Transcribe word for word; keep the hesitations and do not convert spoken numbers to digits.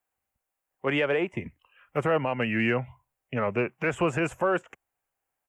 What do you have at eighteen? That's right, Mama Yu Yu. You know, th- this was his first